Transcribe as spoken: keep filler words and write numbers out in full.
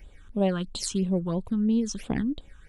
Would I like to see her welcome me as a friend?